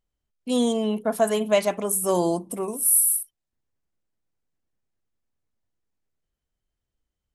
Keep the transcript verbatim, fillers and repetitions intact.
Sim, pra fazer inveja pros outros.